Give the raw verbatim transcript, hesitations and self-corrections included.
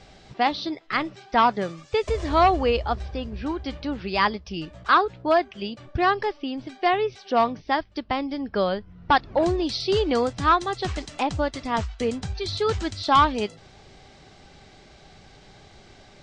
fashion and stardom. This is her way of staying rooted to reality. Outwardly, Priyanka seems a very strong, self-dependent girl, but only she knows how much of an effort it has been to shoot with Shahid